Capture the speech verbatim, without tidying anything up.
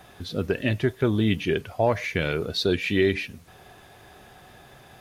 of the Intercollegiate Horse Show Association.